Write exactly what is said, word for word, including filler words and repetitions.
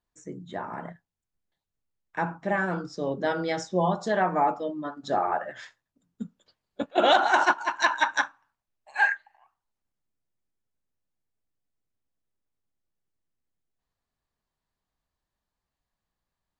passeggiare. A pranzo da mia suocera vado a mangiare.